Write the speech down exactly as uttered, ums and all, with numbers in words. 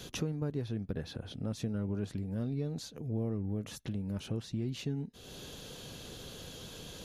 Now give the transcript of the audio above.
Luchó en varias empresas: National Wrestling Alliance, World Wrestling Association,